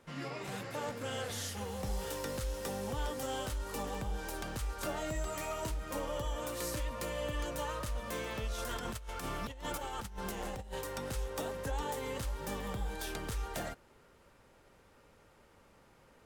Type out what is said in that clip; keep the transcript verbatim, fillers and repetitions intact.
Попрошу у облаков твою любовь себе навечно. И небо мне подарит ночь.